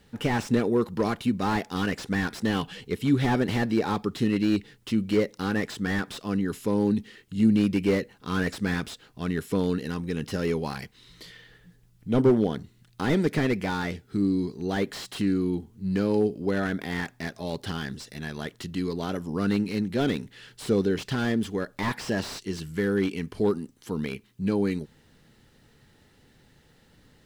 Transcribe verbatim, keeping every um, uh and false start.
Podcast Network brought to you by Onyx Maps. Now, if you haven't had the opportunity to get Onyx Maps on your phone, you need to get Onyx Maps on your phone, and I'm going to tell you why. Number one, I am the kind of guy who likes to know where I'm at at all times, and I like to do a lot of running and gunning. So there's times where access is very important for me, knowing